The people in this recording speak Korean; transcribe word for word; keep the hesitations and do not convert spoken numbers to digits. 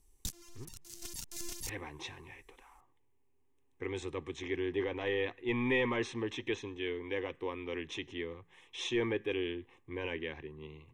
응? 배반치 아니하였도다. 그러면서 덧붙이기를 네가 나의 인내의 말씀을 지켰은즉 내가 또한 너를 지키어 시험의 때를 면하게 하리니